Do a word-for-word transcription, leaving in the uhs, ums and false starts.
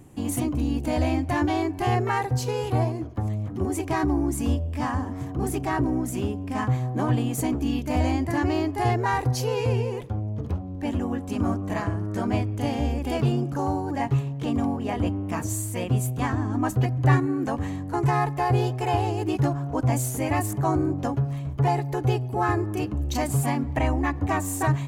Mi sentite lentamente marcire, musica, musica, musica, musica, non li sentite lentamente marcire. Per l'ultimo tratto mettetevi in coda, che noi alle casse vi stiamo aspettando, con carta di credito o tessera sconto. Per tutti quanti c'è sempre una cassa,